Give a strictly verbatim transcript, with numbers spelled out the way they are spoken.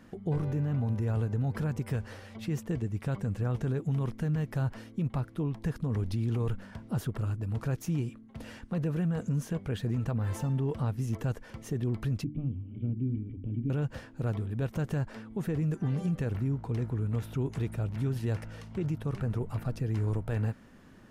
ordine mondială democratică și este dedicat, între altele, unor teme ca impactul tehnologiilor asupra democrației. Mai devreme, însă, președinta Maia Sandu a vizitat sediul principal Radio Europa Liberă, Radio Libertatea, oferind un interviu colegului nostru Ricard Iosviac, editor pentru afaceri europene.